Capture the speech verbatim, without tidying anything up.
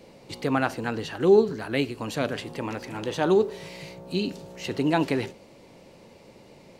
Sistema Nacional de Salud, la ley que consagra el Sistema Nacional de Salud, y se tengan que